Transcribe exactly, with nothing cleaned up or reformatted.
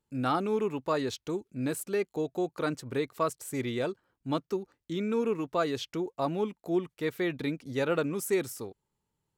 ನಾನೂರು ರೂಪಾಯಷ್ಟು Nestle cocoa Krunch breakfast cereal ಮತ್ತು ಇನ್ನೂರು ರೂಪಾಯಷ್ಟು ಅಮುಲ್ ಕೂಲ್ ಕೆಫೆ಼ ಡ್ರಿಂಕ್ ಎರಡನ್ನೂ ಸೇರ್ಸು.